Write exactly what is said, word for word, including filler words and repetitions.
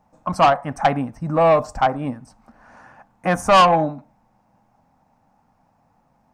I'm sorry, in tight ends. He loves tight ends. And so